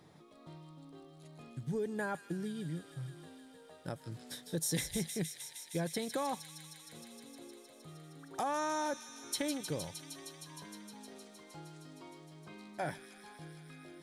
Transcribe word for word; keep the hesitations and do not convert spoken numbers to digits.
You would not believe it. Nothing. Let's see. You got Tinkle? Ah, uh, Tinkle. Ah.